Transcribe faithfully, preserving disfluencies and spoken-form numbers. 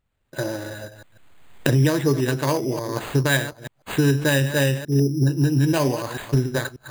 呃呃要求比较高，我失败了，是在在是轮轮轮到我了，是不是这样？